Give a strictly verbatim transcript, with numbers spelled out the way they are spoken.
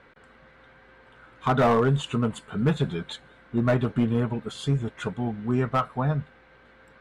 Had our instruments permitted it, we might have been able to see the trouble way back when.